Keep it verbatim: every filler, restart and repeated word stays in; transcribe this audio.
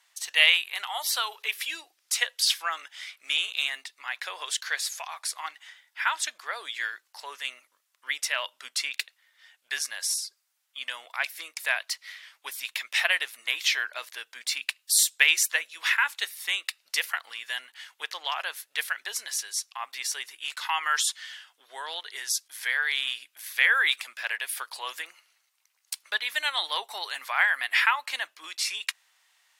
today, and also a few tips from me and my co-host Chris Fox on how to grow your clothing retail boutique business. You know, I think that with the competitive nature of the boutique space that you have to think differently than with a lot of different businesses. Obviously, the e-commerce world is very, very competitive for clothing. But even in a local environment, how can a boutique